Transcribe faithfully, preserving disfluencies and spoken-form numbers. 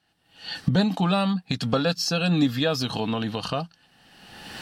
בין כולם התבלט סרן נביה זיכרונו לברכה,